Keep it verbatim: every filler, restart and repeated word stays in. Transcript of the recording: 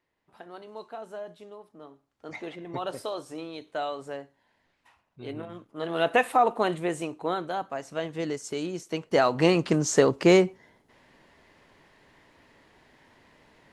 pai não animou a casar de novo, não. Tanto que hoje ele mora sozinho e tal, Zé. Ele Uhum. não, não animou. Eu até falo com ele de vez em quando, ah, pai, você vai envelhecer isso, tem que ter alguém que não sei o quê.